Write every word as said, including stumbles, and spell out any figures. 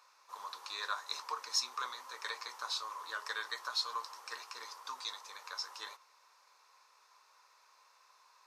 como tú quieras, es porque simplemente crees que estás solo, y al creer que estás solo, crees que eres tú quien tienes que hacer, quienes